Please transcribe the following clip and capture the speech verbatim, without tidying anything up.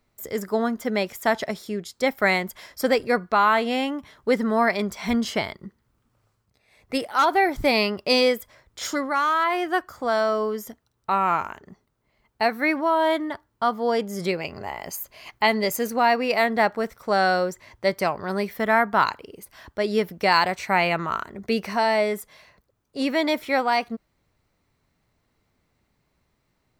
is going to make such a huge difference so that you're buying with more intention. The other thing is try the clothes on. Everyone avoids doing this, and this is why we end up with clothes that don't really fit our bodies. But you've got to try them on, because even if you're like,